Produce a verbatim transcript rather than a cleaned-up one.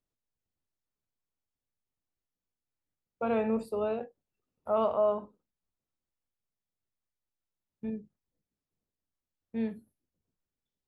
فرع نور صغير. اه اه. مم. مم.